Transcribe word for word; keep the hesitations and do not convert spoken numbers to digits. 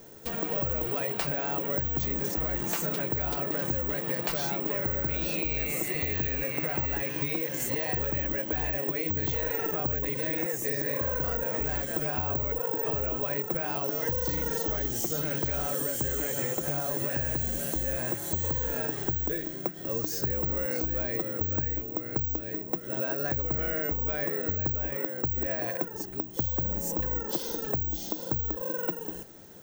Or the white power, Jesus Christ, the Son of God, resurrected power. Sitting in a crowd like this, yeah, with everybody waving, yeah, they pumping their fists. It ain't about the black power or the white power. Jesus Christ, the Son of God, resurrected power. Yeah, yeah. Oh, say a word, baby. Fly like a bird, baby. Yeah, scooch, scooch.